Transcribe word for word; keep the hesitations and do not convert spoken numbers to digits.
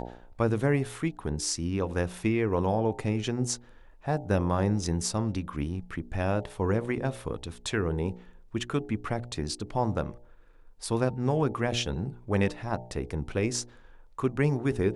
by the very frequency of their fear on all occasions, had their minds in some degree prepared for every effort of tyranny which could be practiced upon them, so that no aggression, when it had taken place, could bring with it